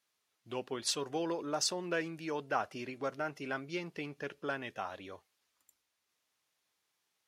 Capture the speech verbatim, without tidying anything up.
Dopo il sorvolo la sonda inviò dati riguardanti l'ambiente interplanetario.